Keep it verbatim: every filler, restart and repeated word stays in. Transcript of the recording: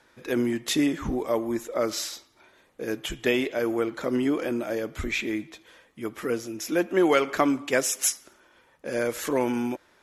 M U T who are with us uh, today, I welcome you and I appreciate your presence. Let me welcome guests uh, from